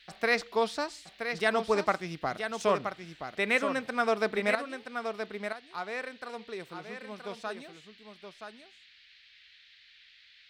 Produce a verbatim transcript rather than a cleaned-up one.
tres cosas tres ya cosas, no puede participar. Ya no Son puede participar. Tener Son un entrenador de primer año, un entrenador de primer año, haber entrado en playoff en los últimos dos años, en los últimos dos años.